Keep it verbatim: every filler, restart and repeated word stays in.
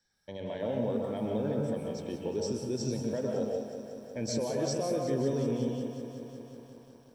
in my own work, and I'm learning from these people. This is this is incredible. And so I just thought it'd be really neat